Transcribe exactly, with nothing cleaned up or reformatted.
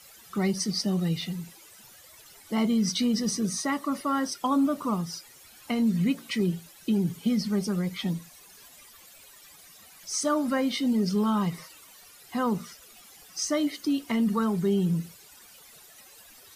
grace of salvation. That is Jesus' sacrifice on the cross and victory in his resurrection. Salvation is life, health, safety, and well-being.